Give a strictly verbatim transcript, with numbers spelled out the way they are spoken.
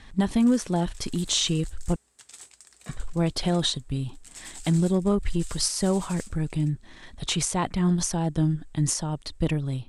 Nothing was left to each sheep but where a tail should be, and Little Bo Peep was so heartbroken that she sat down beside them and sobbed bitterly.